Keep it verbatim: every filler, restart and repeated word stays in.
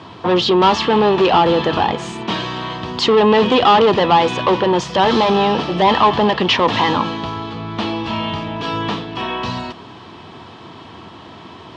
You must remove the audio device. To remove the audio device, open the Start menu, then open the Control panel.